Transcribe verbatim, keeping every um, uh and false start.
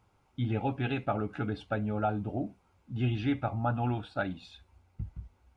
Il est repéré par le club espagnol Aldro, dirigé par Manolo Saiz.